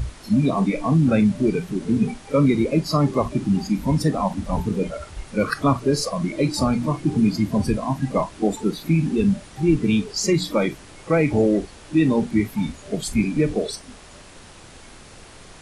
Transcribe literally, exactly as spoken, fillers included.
nie aan die aanlyn kode voldoen nie, kan jy die Uitsaai Klagtekommissie van Suid-Afrika verwittig. Rig klagtes aan die Uitsaai Klagtekommissie van Suid-Afrika, posbus vier een twee drie ses vyf, Craig Hall twee nul twee vier, of stuur e-pos